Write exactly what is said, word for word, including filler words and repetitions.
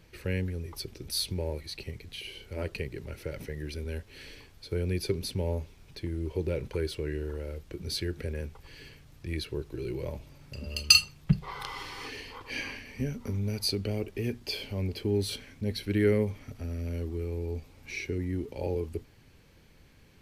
frame, you'll need something small because can't get I can't get my fat fingers in there. So you'll need something small to hold that in place while you're uh, putting the sear pin in. These work really well. Um, yeah, and that's about it on the tools. Next video, I will show you all of the